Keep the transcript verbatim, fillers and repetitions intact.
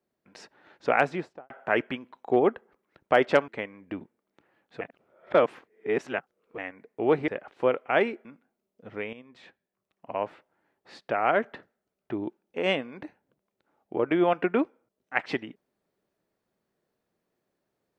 So as you start typing code, PyCharm can do. So of Islam, and over here for I range of start to end, what do you want to do? Actually,